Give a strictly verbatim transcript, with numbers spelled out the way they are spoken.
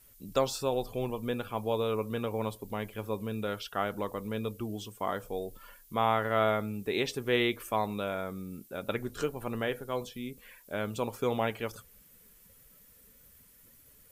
dan zal het gewoon wat minder gaan worden. Wat minder runners tot Minecraft, wat minder Skyblock, wat minder dual survival. Maar um, de eerste week van um, uh, dat ik weer terug ben van de meivakantie, um, zal nog veel Minecraft